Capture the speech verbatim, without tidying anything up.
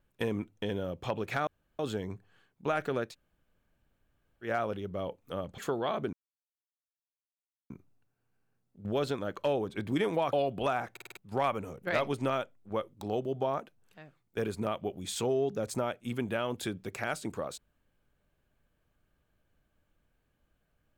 in in uh, public housing, Black or Latino reality about uh, for Robin wasn't like, oh, it's, we didn't walk all black Robin Hood. Right. That was not what Global bought. Okay. That is not what we sold. That's not even down to the casting process.